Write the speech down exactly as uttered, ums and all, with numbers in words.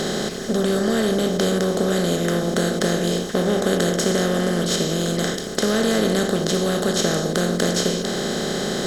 Buli omu alina eddembe okuba n'ebyobugagga bye oba okwegattira awamu mu kibiina. Tewali alina kuggyibwako kya bugagga kye.